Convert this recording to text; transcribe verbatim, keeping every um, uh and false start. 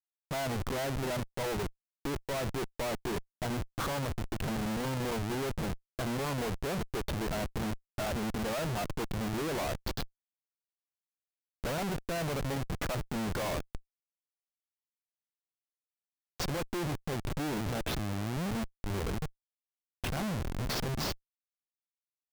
time is gradually unfolding, bit by bit by bit, and this promise is becoming more and more real and more and more desperate to be happening uh, in, in their own hearts, to be realized. They understand what it means to trust in God. So what Jesus says here is actually really, really challenging, since